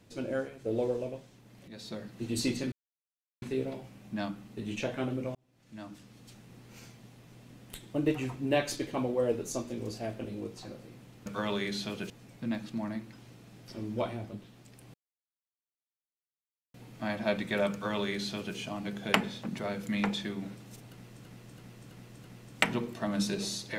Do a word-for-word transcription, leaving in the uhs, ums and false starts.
area, the lower level? Yes, sir. Did you see Timothy at all? No. Did you check on him at all? No. When did you next become aware that something was happening with Timothy? Early, so the, the next morning. And what happened? I had had to get up early so that Shonda could drive me to the premises area.